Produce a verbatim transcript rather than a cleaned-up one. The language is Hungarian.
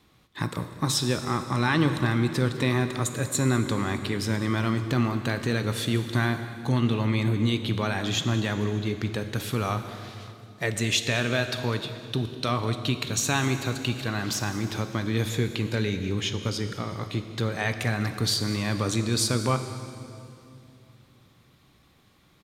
Hát az, hogy a, a lányoknál mi történhet, azt egyszerűen nem tudom elképzelni, mert amit te mondtál, tényleg a fiúknál gondolom én, hogy Nyéki Balázs is nagyjából úgy építette föl a edzéstervet, hogy tudta, hogy kikre számíthat, kikre nem számíthat, majd ugye főként a légiósok, azok, akiktől el kellene köszönni ebbe az időszakba.